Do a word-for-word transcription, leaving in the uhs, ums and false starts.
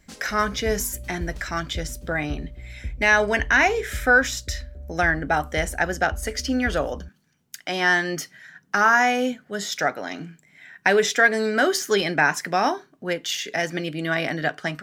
conscious and the conscious brain. Now, when I first learned about this, I was about sixteen years old, and I was struggling. I was struggling mostly in basketball, which, as many of you know, I ended up playing